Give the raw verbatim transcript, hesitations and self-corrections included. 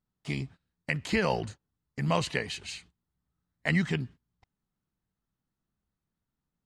and killed in most cases. And you can